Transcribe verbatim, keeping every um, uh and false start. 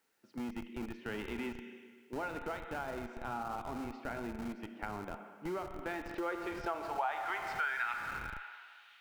music industry. It is one of the great days uh, on the Australian music calendar. New Rock from Vance Joy, two songs away, Grid Spooner.